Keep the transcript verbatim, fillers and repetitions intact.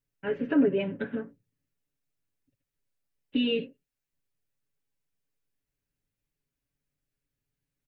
Así está muy bien. Ajá. Y